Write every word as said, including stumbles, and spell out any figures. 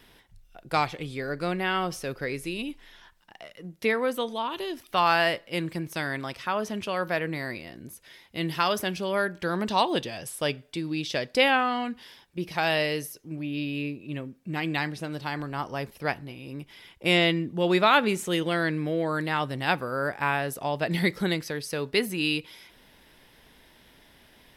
gosh, a year ago now. So crazy. There was a lot of thought and concern, like how essential are veterinarians and how essential are dermatologists? Like, do we shut down because we, you know, ninety-nine percent of the time are not life-threatening? And well, we've obviously learned more now than ever as all veterinary clinics are so busy.